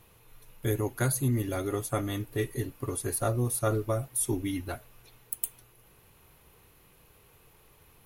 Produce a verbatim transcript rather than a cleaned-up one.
Pero casi milagrosamente el procesado salva su vida.